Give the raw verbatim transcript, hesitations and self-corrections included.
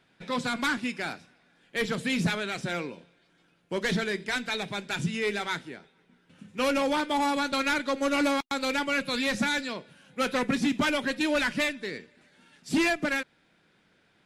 cosas mágicas. Ellos sí saben hacerlo, porque a ellos les encanta la fantasía y la magia. No lo vamos a abandonar como no lo abandonamos en estos diez años. Nuestro principal objetivo es la gente. Siempre...